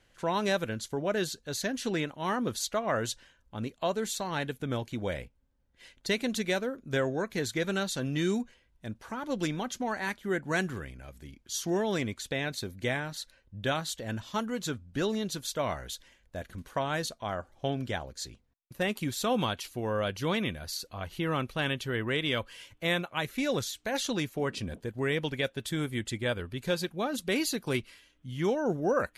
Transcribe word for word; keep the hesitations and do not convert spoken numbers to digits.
strong evidence for what is essentially an arm of stars on the other side of the Milky Way. Taken together, their work has given us a new and probably much more accurate rendering of the swirling expanse of gas, dust, and hundreds of billions of stars that comprise our home galaxy. Thank you so much for uh, joining us uh, here on Planetary Radio, and I feel especially fortunate that we're able to get the two of you together because it was basically your work